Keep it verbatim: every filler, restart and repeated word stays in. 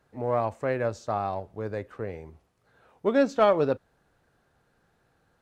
more Alfredo style with a cream. We're going to start with a